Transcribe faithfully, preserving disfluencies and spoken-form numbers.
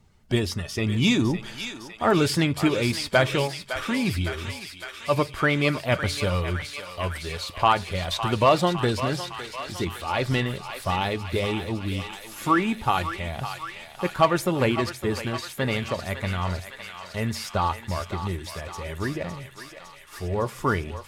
business. And you are listening to a special preview of a premium episode of this podcast. The Buzz on Business is a five-minute, five-day-a-week free podcast that covers the latest business, financial, economic, and stock market news. That's every day for free